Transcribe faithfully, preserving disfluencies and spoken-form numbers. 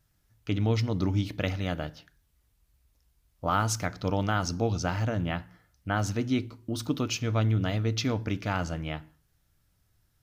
keď možno druhých prehliadať. Láska, ktorou nás Boh zahrňa, nás vedie k uskutočňovaniu najväčšieho prikázania.